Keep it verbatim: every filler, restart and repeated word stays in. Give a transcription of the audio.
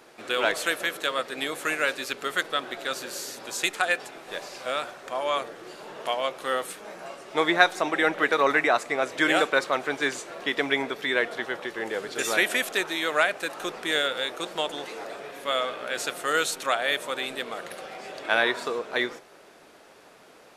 The old three fifty, but the new Freeride is a perfect one because it's the seat height, yes. uh, power, power curve. No, we have somebody on Twitter already asking us during yeah. the press conference, is K T M bringing the Freeride three fifty to India? Which the is three fifty, like, you're right, that could be a, a good model for, as a first try for the Indian market. And are you so? Are you